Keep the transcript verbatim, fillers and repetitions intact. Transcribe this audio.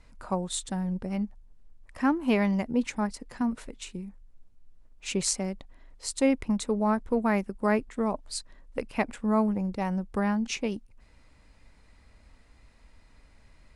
Coldstone Ben. Come here and let me try to comfort you," she said, stooping to wipe away the great drops that kept rolling down the brown cheek.